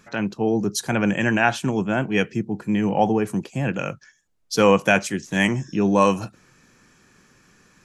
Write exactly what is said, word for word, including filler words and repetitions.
I'm told it's kind of an international event. We have people canoe all the way from Canada. So if that's your thing, you'll love